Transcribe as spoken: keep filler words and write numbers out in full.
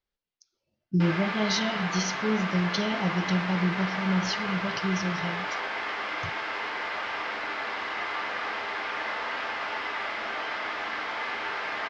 Le voyageur dispose d'un quai avec un panneau d'information avec les horaires.